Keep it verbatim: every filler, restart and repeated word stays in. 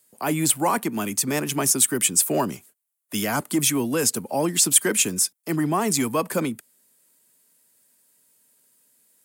I use Rocket Money to manage my subscriptions for me. The app gives you a list of all your subscriptions and reminds you of upcoming